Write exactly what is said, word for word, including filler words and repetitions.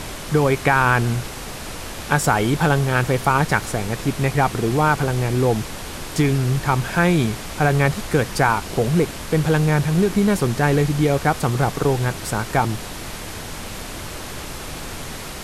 โดยการอาศัยพลังงานไฟฟ้าจากแสงอาทิตย์นะครับหรือว่าพลังงานลมจึงทำให้พลังงานที่เกิดจากผงเหล็กเป็นพลังงานทางเลือกที่น่าสนใจเลยทีเดียวครับสำหรับโรงงานอุตสาหกรรม